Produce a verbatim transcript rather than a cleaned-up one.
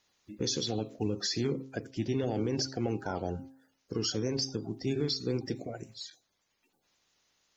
peces a la col·lecció adquirint elements que mancaven, procedents de botigues d'antiquaris.